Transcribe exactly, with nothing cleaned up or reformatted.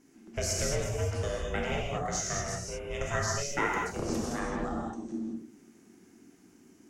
Festivities include many orchestras, university faculties around the world.